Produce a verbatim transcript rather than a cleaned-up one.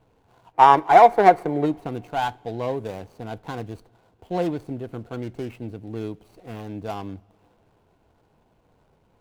Um, I also have some loops on the track below this, and I've kind of just played with some different permutations of loops, and um,